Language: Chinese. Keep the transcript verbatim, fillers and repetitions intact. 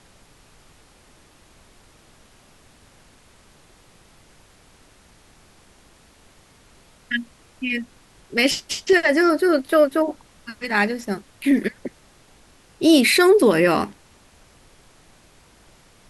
嗯，没事，就就就就回答就行。一升左右。